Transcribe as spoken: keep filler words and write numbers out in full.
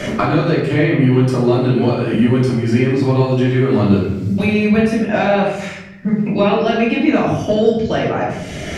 I know they came. You went to London. What? You went to museums. What all did you do in London? We went to. Uh, well, let me give you the whole play by.